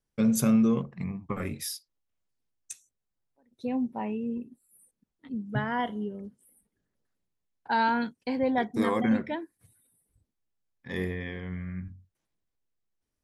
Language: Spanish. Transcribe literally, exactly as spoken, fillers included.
pensando en un país. ¿Qué un país? Hay varios. Ah, ¿es de Ahora, Latinoamérica? eh,